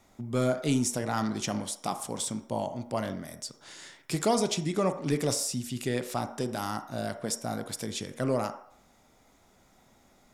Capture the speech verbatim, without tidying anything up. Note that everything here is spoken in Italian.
e Instagram, diciamo, sta forse un po', un po' nel mezzo. Che cosa ci dicono le classifiche fatte da eh, questa, da questa ricerca? Allora,